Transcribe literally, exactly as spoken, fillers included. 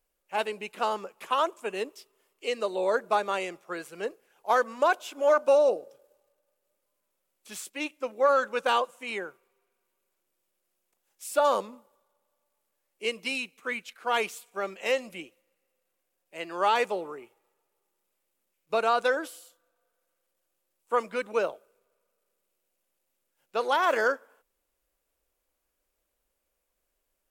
having become confident in the Lord by my imprisonment, are much more bold to speak the word without fear. Some indeed preach Christ from envy and rivalry, but others from goodwill. The latter